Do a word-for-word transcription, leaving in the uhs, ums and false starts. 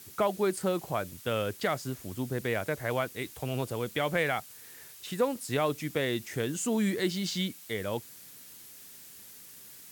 高规车款的驾驶辅助配备啊，在台湾哎，统统都成为标配啦。其中只要具备全速域 A C C L